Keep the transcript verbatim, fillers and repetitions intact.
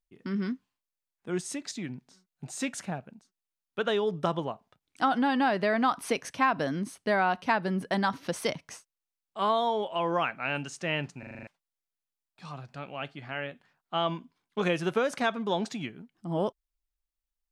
here. Mm-hmm. There are six students and six cabins, but they all double up. Oh, no, no, there are not six cabins. There are cabins enough for six. Oh, all right, I understand now. God, I don't like you, Harriet. Um, okay, so the first cabin belongs to you. Oh.